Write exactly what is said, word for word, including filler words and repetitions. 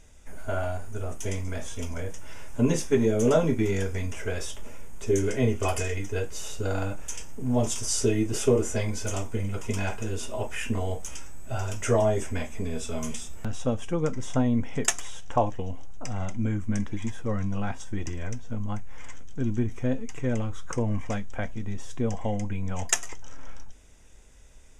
uh, that I've been messing with, and this video will only be of interest to anybody that uh, wants to see the sort of things that I've been looking at as optional uh, drive mechanisms. Uh, so I've still got the same hips toddle uh, movement as you saw in the last video, so my little bit of Kellogg's cornflake packet is still holding up.